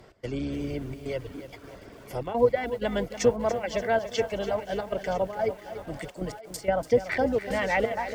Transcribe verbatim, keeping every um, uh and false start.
سليم مية بالمية. فما هو دائما لما تشوف مرة عشان لازم تشكل الأمر الكهربائي ممكن تكون السيارة تسخن وبناء عليه